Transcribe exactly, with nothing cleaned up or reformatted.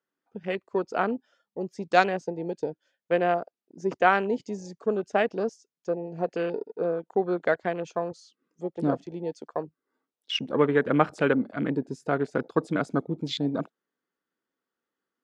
hält kurz an und zieht dann erst in die Mitte. Wenn er sich da nicht diese Sekunde Zeit lässt, dann hatte äh, Kobel gar keine Chance, wirklich Ja. auf die Linie zu kommen. Stimmt, aber wie gesagt, er macht es halt am, am Ende des Tages halt trotzdem erstmal gut, sich hinten ab